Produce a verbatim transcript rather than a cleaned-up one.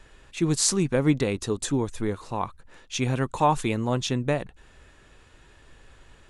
She would sleep every day till two or three o'clock. She had her coffee and lunch in bed.